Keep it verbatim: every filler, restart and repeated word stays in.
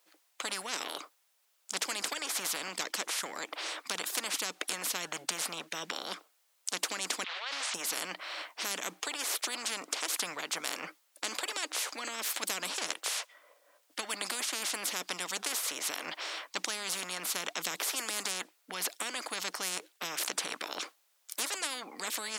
pretty well. The twenty twenty season got cut short, but it finished up inside the Disney bubble. The twenty twenty-one season had a pretty stringent testing regimen, and pretty much went off without a hitch. But when negotiations happened over this season, the players' union said a vaccine mandate was unequivocally off the table. Even though referees